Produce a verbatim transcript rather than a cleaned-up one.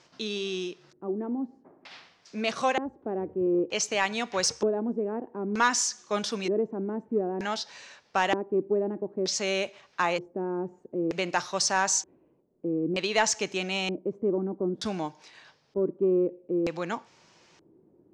y aunamos mejoras para que este año pues, podamos llegar a más consumidores, a más ciudadanos, para que puedan acogerse a estas eh, ventajosas eh, medidas que tiene este bono consumo. Porque, eh, bueno,